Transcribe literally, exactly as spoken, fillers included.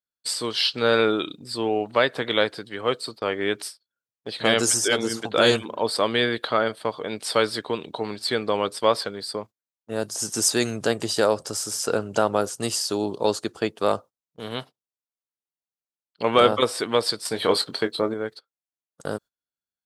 so schnell so weitergeleitet wie heutzutage jetzt. Ich kann Ja, ja das mit, ist halt irgendwie das mit Problem. einem aus Amerika einfach in zwei Sekunden kommunizieren. Damals war es ja nicht so. Ja, das ist, deswegen denke ich ja auch, dass es ähm, damals nicht so ausgeprägt war. Mhm. Aber Ja, was, was jetzt nicht ausgeprägt war direkt. ähm,